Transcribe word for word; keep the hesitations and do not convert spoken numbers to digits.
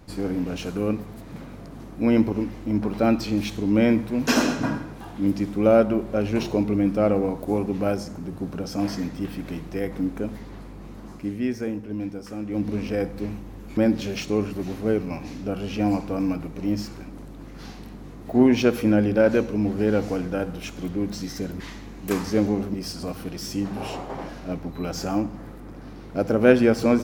senhor Embaixador, um importante instrumento intitulado Ajuste Complementar ao Acordo Básico de Cooperação Científica e Técnica, que visa a implementação de um projeto de gestores do governo da região autónoma do Príncipe, cuja finalidade é promover a qualidade dos produtos e serviços de desenvolvimento oferecidos à população, através de ações